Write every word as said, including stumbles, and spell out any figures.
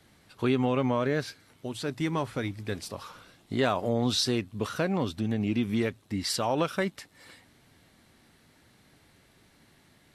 Goeiemôre Marius. Ons het 'n tema vir hierdie Dinsdag. Ja, ons het begin, ons doen in hierdie week die saligheid.